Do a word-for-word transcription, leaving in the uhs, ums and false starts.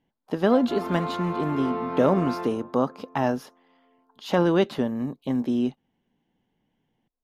The village is mentioned in the Domesday Book as Cheluitun in the